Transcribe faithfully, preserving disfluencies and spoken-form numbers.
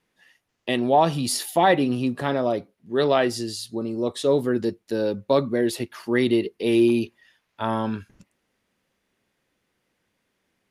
And while he's fighting, he kind of like realizes when he looks over that the bugbears had created a um,